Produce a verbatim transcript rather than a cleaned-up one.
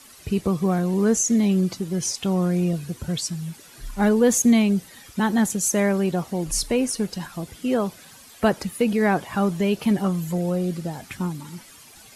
people who are listening to the story of the person are listening not necessarily to hold space or to help heal, but to figure out how they can avoid that trauma.